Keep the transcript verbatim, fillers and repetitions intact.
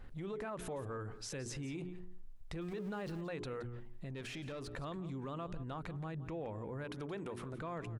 You look out for her, says he, till midnight and later, and if she does come, you run up and knock at my door or at the window from the garden.